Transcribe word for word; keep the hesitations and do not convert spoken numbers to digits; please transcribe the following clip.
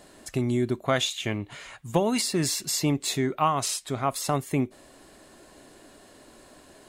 asking you the question. Voices seem to us to have something